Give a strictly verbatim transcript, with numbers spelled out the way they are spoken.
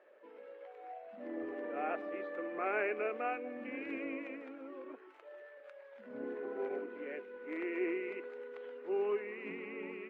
Das ist meine Manier, und jetzt geh ich zu ihm.